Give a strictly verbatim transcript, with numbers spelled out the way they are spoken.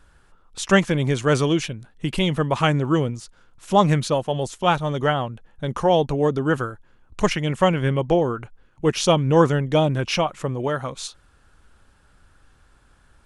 Strengthening his resolution, he came from behind the ruins, flung himself almost flat on the ground, and crawled toward the river, pushing in front of him a board, which some northern gun had shot from the warehouse.